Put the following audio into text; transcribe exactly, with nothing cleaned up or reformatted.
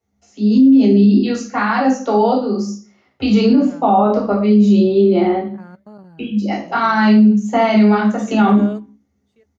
firme ali, e os caras todos pedindo ah. foto com a Virgínia. Ah. Pedi... Ai, sério, Marta, assim, ó,